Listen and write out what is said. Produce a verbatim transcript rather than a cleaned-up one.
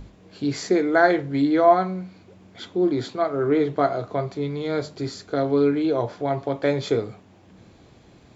he said life beyond school is not a race but a continuous discovery of one potential